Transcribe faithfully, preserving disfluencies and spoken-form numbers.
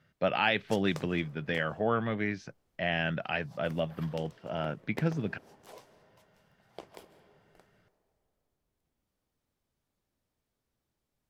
but I fully believe that they are horror movies, and I I love them both uh, because of the.